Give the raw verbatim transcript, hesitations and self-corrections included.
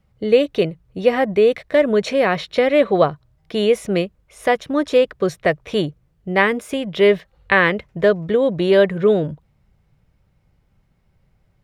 लेकिन, यह देखकर मुझे आश्चर्य हुआ, कि इसमें, सचमुच एक पुस्तक थी, Nancy ड्रिव and the blue beard room